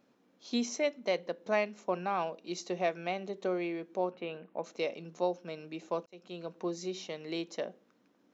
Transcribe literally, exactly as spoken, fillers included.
He said that the plan for now is to have mandatory reporting of their involvement before taking a position later.